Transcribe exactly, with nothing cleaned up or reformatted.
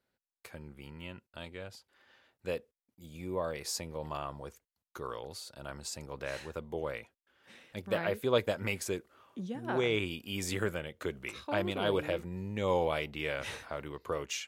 convenient, I guess, that you are a single mom with girls and I'm a single dad with a boy. Like right. that, I feel like that makes it yeah. way easier than it could be. Totally. I mean, I would have no idea how to approach